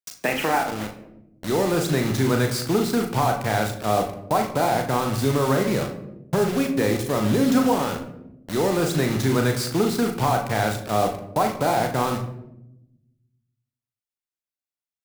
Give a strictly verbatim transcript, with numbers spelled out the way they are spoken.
Thanks for having me. You're listening to an exclusive podcast of Fight Back on Zoomer Radio. Heard weekdays from noon to one. You're listening to an exclusive podcast of Fight Back on